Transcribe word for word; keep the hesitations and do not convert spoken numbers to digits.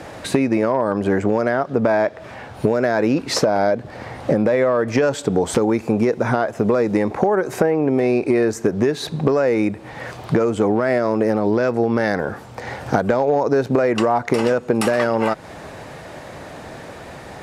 See the arms, there's one out the back, one out each side, and they are adjustable so we can get the height of the blade. The important thing to me is that this blade goes around in a level manner. I don't want this blade rocking up and down like